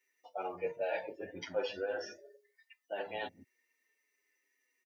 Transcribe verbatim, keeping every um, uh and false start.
I don't get that, because if you push this second,